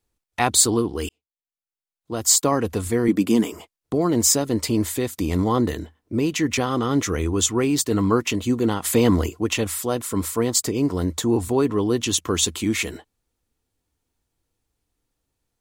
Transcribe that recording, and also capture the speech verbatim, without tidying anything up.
Absolutely. Let's start at the very beginning. Born in seventeen fifty in London, Major John André was raised in a merchant Huguenot family which had fled from France to England to avoid religious persecution.